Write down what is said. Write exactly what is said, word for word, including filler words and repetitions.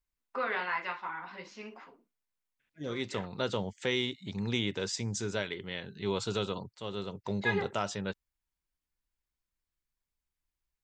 个人来讲反而很辛苦，有一就是这样。种那种非盈利的性质在里面。如果是这种做这种公共的大型的